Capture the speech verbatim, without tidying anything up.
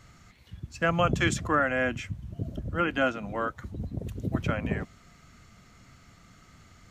See, I'm on too square an edge. It really doesn't work, which I knew.